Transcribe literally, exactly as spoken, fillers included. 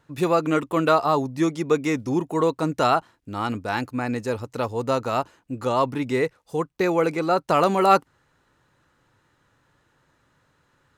ಸಭ್ಯವಾಗ್ ನಡ್ಕೊಂಡ ಆ ಉದ್ಯೋಗಿ ಬಗ್ಗೆ ದೂರ್ ಕೊಡೋಕಂತ ನಾನ್ ಬ್ಯಾಂಕ್ ಮ್ಯಾನೇಜರ್ ಹತ್ರ ಹೋದಾಗ ಗಾಬ್ರಿಗೆ ಹೊಟ್ಟೆ ಒಳಗೆಲ್ಲ ತಳಮಳ ಆಗ್ತಿತ್ತು.